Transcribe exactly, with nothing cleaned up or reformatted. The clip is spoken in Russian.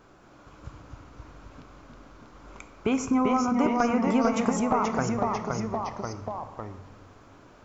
Песню Улан-Удэ поет девочка с папой.